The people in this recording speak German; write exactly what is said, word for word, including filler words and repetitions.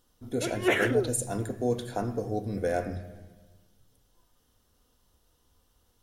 Durch ein verringertes Angebot kann behoben werden.